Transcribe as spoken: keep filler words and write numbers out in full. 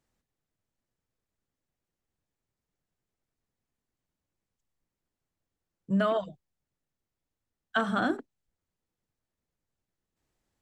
No, ajá.